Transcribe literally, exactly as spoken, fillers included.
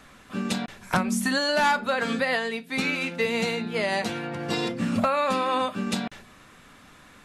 I'm still alive, but I'm barely breathing, yeah. Oh.